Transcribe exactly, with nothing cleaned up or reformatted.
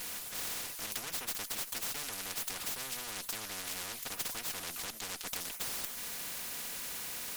Il doit son statut spécial au monastère Saint-Jean et théologiens construit sur la grotte de la Potomac.